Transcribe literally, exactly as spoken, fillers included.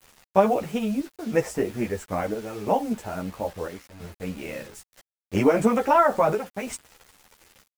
by what he euphemistically described as a long-term cooperation for years. He went on to clarify that a face